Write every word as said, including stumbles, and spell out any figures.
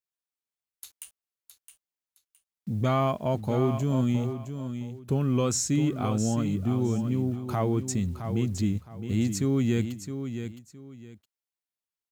Gba ọkọ̀ ojú irin tó ń lọ sí àwọn ìdúró New Carrollton méje, èyí tí ó yẹ